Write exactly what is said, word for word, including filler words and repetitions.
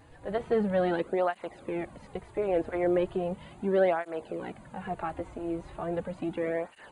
But this is really like real life experience, experience where you're making, you really are making like a hypothesis, following the procedure,